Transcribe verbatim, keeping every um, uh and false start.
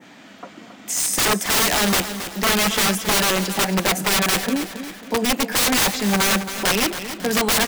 so tight on like doing our shows together and just having the best time, and I couldn't believe the co-reaction when I played. There was a lot of